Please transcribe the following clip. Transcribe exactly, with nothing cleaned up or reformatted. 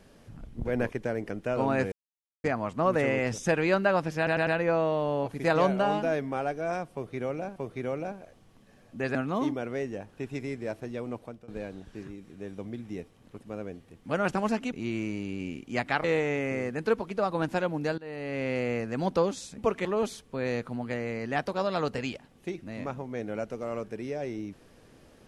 Buenas, ¿qué tal? Encantado. Como decíamos, ¿no? Mucho de gusto. Servihonda, concesionario oficial, oficial Honda. Honda en Málaga, Fongirola, Fongirola Desde, ¿no? y Marbella. Sí, sí, sí, de hace ya unos cuantos de años, sí, sí, del dos mil diez aproximadamente. Bueno, estamos aquí y, y acá eh, dentro de poquito va a comenzar el Mundial de, de Motos, porque los, pues como que le ha tocado la lotería. Sí, eh. más o menos, le ha tocado la lotería y